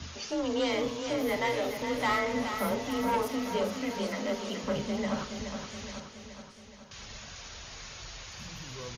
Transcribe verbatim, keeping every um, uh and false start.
心里面现在那种孤单和寂寞是只有自己能够体会，真的。